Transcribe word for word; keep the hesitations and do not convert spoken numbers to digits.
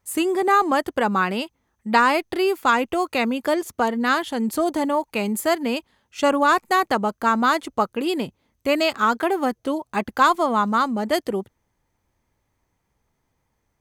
સિંઘના મત પ્રમાણે, dietary phytochemicals પરના સંશોધનો કેન્સરને શરૂઆતના તબક્કામાં જ પકડીને તેને આગળ વધતું અટકાવવામાં મદદરૂપ